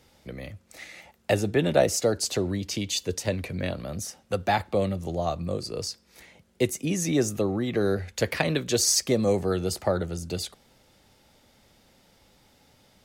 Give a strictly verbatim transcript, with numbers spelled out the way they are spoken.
to me. As Abinadi starts to reteach the Ten Commandments, the backbone of the law of Moses, it's easy as the reader to kind of just skim over this part of his discourse.